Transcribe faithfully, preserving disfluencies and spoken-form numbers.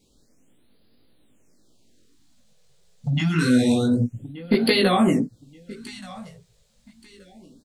như là cái cái đó thì